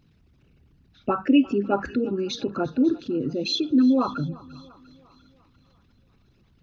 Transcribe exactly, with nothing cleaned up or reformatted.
Покрытие фактурной штукатурки защитным лаком.